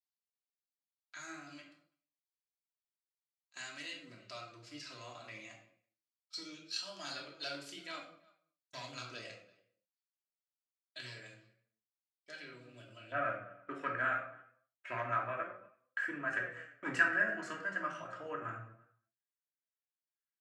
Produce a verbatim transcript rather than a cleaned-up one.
อ่าไม่อ่าไม่ได้เหมือนตอนลูฟี่ทะเลาะอะไรเงี้ยคือเข้ามาแล้วแล้วลูฟี่ก็พร้อมรับเลยอ่ะเออก็คือเหมือนเหมือนก็แบบทุกคนก็พร้อมรับว่าแบบขึ้นมาเสร็จเหมือนจำได้ว่าอุซบน่าจะมาขอโทษมั้ง